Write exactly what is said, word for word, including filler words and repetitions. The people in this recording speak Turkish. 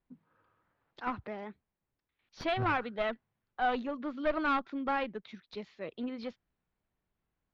Ah be. Şey var bir de, e, Yıldızların Altındaydı Türkçesi. İngilizcesi